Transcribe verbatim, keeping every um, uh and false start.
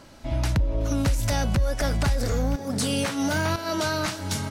Мы с тобой как подруги, мама.